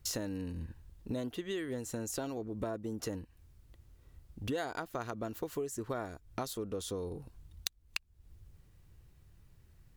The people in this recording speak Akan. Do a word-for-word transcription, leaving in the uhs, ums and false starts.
Shen nantwi rensansan wo boba bi nchen. Dua afa haban foforo si hɔ a aso dɔso.